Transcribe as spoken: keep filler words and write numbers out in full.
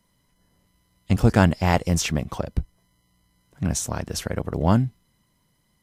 and click on Add Instrument Clip. I'm going to slide this right over to one.